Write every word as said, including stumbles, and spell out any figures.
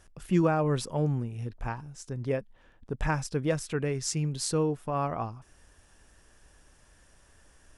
A few hours only had passed, and yet the past of yesterday seemed so far off.